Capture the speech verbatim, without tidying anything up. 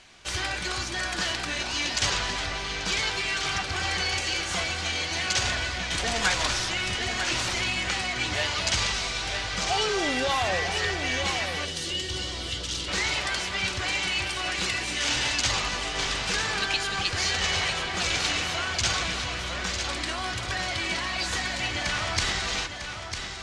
Oh my god. Oh wow. Look it, look it.